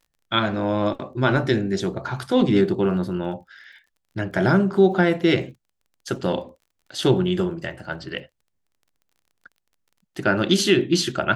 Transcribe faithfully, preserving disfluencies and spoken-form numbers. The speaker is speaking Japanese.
あの、まあ、なんて言うんでしょうか。格闘技でいうところのその、なんかランクを変えて、ちょっと勝負に挑むみたいな感じで。てか、あの、異種、異種かな